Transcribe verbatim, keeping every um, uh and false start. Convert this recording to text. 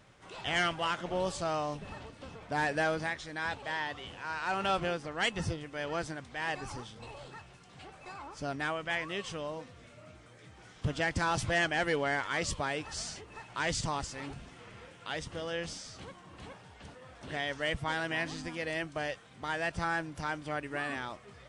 air unblockable, so that that was actually not bad. I, I don't know if it was the right decision, but it wasn't a bad decision. So now we're back in neutral. Projectile spam everywhere. Ice spikes. Ice tossing. Ice pillars. Okay, Ray finally manages to get in, but by that time, time's already ran out.